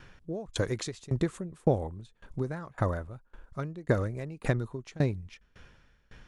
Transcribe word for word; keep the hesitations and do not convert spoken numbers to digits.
Water exists in different forms without, however, undergoing any chemical change.